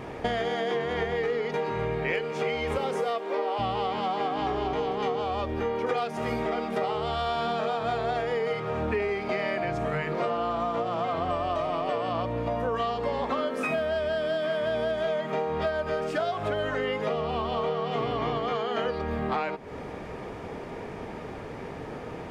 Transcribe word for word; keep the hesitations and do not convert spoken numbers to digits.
In Jesus above, trusting, confiding in His great love, from all harm's sake and a sheltering arm. I'm